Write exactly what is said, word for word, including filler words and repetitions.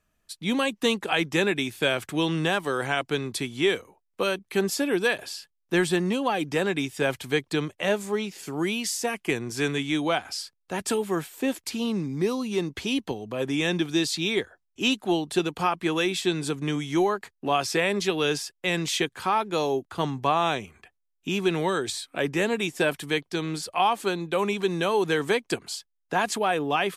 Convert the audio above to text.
You might think identity theft will never happen to you, but consider this. There's a new identity theft victim every three seconds in the U S That's over fifteen million people by the end of this year, equal to the populations of New York, Los Angeles, and Chicago combined. Even worse, identity theft victims often don't even know they're victims. That's why Life